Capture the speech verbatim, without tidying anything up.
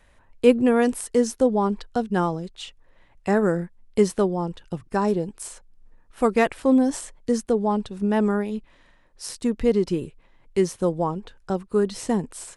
Ignorance is the want of knowledge. Error is the want of guidance. Forgetfulness is the want of memory. Stupidity is the want of good sense.